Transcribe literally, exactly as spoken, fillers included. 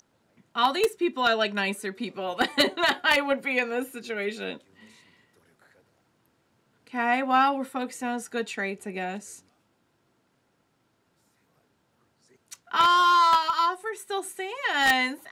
All these people are like nicer people than I would be in this situation. Okay, well, we're focusing on his good traits, I guess. Oh, Alfred still stands.